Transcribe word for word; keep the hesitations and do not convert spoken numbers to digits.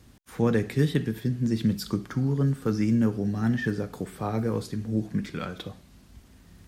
Vor der Kirche befinden sich mit Skulpturen versehene romanische Sarkophage aus dem Hochmittelalter.